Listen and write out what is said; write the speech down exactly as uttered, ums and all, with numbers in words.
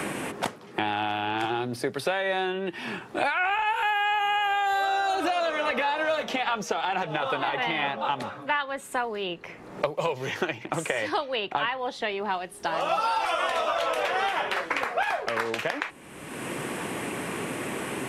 I'm Super Saiyan. Ah! I really can't. I'm sorry. I have nothing. I can't. I'm... That was so weak. Oh, oh really? Okay. So weak. I'm... I will show you how it's done. Okay.